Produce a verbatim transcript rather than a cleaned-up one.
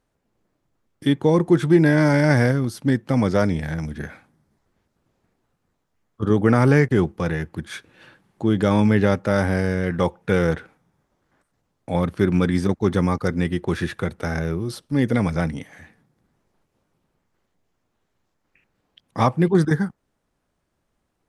एक और कुछ भी नया आया है, उसमें इतना मज़ा नहीं आया मुझे। रुग्णालय के ऊपर है कुछ। कोई गांव में जाता है डॉक्टर, और फिर मरीजों को जमा करने की कोशिश करता है, उसमें इतना मज़ा नहीं है। आपने कुछ देखा?